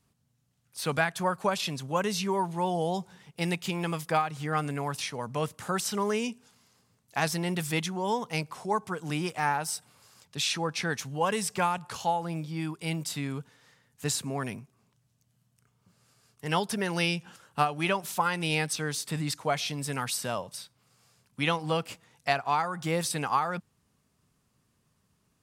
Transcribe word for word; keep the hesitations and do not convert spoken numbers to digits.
So back to our questions. What is your role in the kingdom of God here on the North Shore, both personally as an individual and corporately as the Shore Church? What is God calling you into this morning? And ultimately, uh, we don't find the answers to these questions in ourselves. We don't look at our gifts and our